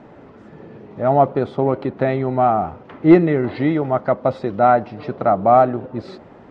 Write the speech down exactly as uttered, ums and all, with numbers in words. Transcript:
É uma pessoa que tem uma energia, uma capacidade de trabalho